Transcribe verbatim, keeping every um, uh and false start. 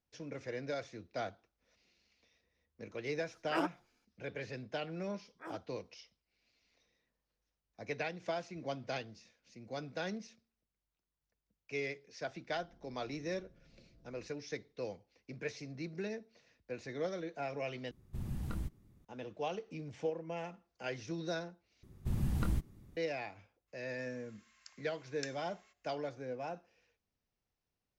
és un referent de la ciutat. Mercolleda està representant-nos a tots. Aquest any fa cinquanta anys. cinquanta anys que s'ha ficat com a líder amb el seu sector, imprescindible pel sector agroalimentari, amb el qual informa, ajuda, crea eh, llocs de debat, taules de debat,